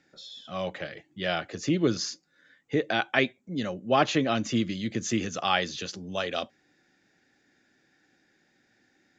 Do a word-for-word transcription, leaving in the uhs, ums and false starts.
Okay. Yeah. Cause he was, he, I, you know, watching on T V, you could see his eyes just light up.